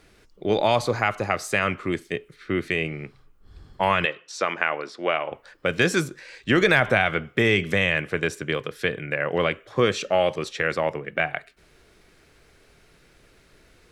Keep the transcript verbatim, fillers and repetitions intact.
will also have to have soundproofing on it somehow as well. But this is, you're going to have to have a big van for this to be able to fit in there, or like push all those chairs all the way back.